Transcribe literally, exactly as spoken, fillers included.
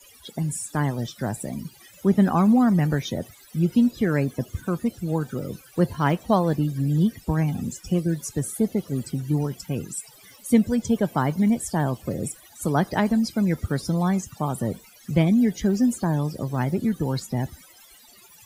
and stylish dressing. With an Armoire membership, you can curate the perfect wardrobe with high-quality, unique brands tailored specifically to your taste. Simply take a five-minute style quiz, select items from your personalized closet, then your chosen styles arrive at your doorstep